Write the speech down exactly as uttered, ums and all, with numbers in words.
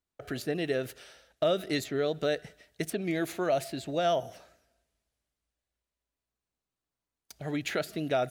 representative of Israel, but it's a mirror for us as well. Are we trusting God's